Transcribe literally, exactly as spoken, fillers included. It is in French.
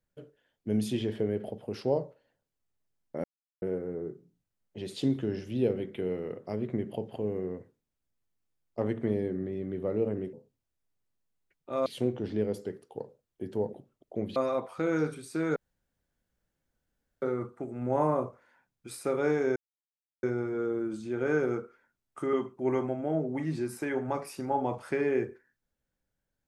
même si j'ai fait mes propres choix, euh, j'estime que je vis avec, euh, avec mes propres, avec mes, mes, mes valeurs et mes Euh, convictions, que je les respecte, quoi. Et toi, conviction. Après, tu sais, euh, pour moi, je savais, euh, je dirais euh, que pour le moment, oui, j'essaie au maximum après.